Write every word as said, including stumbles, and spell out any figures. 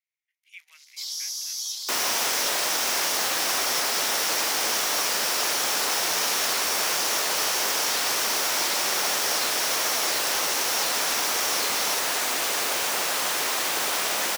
He was the